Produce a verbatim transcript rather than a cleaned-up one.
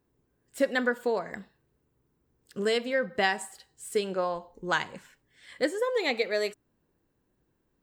Tip number four, live your best single life. This is something I get really excited